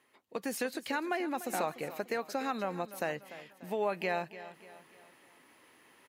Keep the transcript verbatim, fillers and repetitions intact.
Och till slut så kan man ju en massa saker. För att det också handlar om att så här, våga